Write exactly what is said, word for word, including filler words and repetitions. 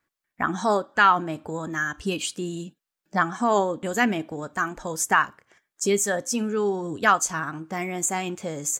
然后到美国拿 P H D， 然后留在美国当 postdoc， 接着进入药厂担任 scientist，